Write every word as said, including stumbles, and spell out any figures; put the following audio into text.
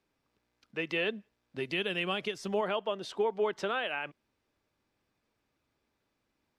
They did. They did, and they might get some more help on the scoreboard tonight. I'm